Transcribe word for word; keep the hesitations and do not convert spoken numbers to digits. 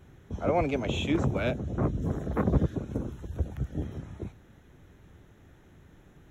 I don't want to get my shoes wet.